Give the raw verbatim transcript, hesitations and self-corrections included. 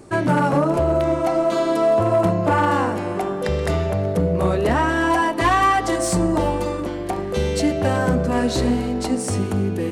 Molhada de suor, de tanto a gente se